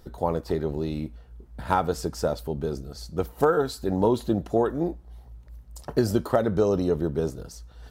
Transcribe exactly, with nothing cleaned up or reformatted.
quantitatively have a successful business. The first and most important is the credibility of your business.